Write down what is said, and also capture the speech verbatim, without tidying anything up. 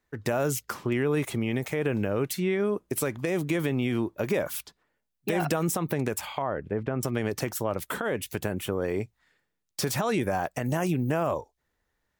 does clearly communicate a no to you, it's like they've given you a gift. They've yeah. done something that's hard. They've done something that takes a lot of courage potentially to tell you that. And now you know.